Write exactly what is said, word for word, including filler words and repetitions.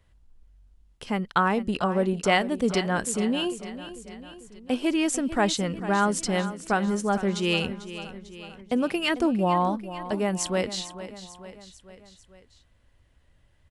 Can I be already dead that they did not see me? A hideous impression roused him from his lethargy. And looking at the wall against which